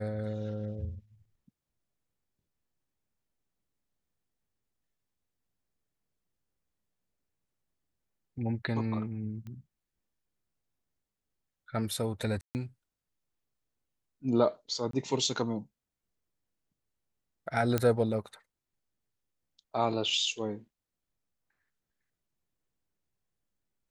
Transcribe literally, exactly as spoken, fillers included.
آه، فكر. ممكن خمسة وتلاتين. لا بس هديك فرصة كمان. أقل طيب ولا أكتر؟ أعلى شوية.